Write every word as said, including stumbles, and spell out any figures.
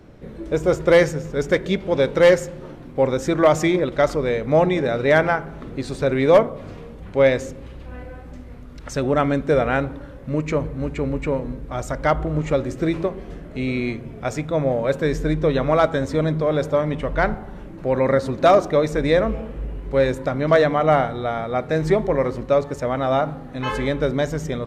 Estos tres, este equipo de tres, por decirlo así, el caso de Moni, de Adriana y su servidor, pues seguramente darán mucho, mucho, mucho a Zacapu, mucho al distrito, y así como este distrito llamó la atención en todo el estado de Michoacán por los resultados que hoy se dieron, pues también va a llamar la, la, la atención por los resultados que se van a dar en los siguientes meses y en los